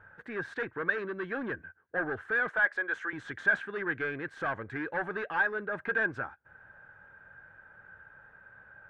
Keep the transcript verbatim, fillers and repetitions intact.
The estate remain in the Union, or will Fairfax Industries successfully regain its sovereignty over the island of Cadenza?